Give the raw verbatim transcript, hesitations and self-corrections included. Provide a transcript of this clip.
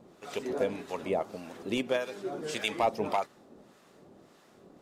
că putem vorbi acum liber și din patru în patru.